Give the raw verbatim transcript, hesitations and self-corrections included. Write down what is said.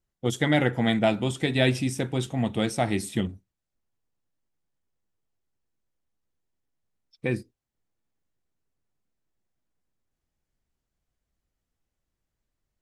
¿Vos qué me recomendás vos que ya hiciste pues como toda esa gestión? Es-